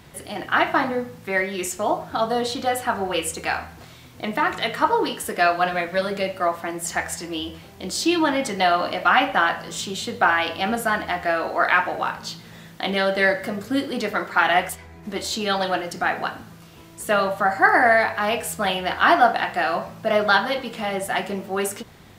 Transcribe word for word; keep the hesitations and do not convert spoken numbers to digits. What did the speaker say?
and I find her very useful, although she does have a ways to go. In fact, a couple weeks ago, one of my really good girlfriends texted me, and she wanted to know if I thought that she should buy Amazon Echo or Apple Watch. I know they're completely different products, but she only wanted to buy one. So for her, I explained that I love Echo, but I love it because I can voice